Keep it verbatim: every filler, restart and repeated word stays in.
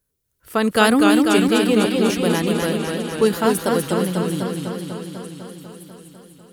فنکاروں نے چہرے کے نقوش بنانے پر کوئی خاص توجہ نہیں دی۔